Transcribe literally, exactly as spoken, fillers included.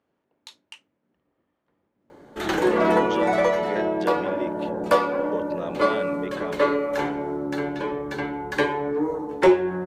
Get Jamie Leak, but na man make am.